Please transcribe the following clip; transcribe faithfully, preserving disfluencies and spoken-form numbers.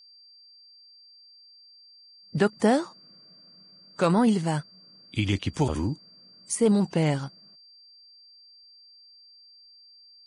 Docteur? Comment il va? Il est qui pour vous? C'est mon père.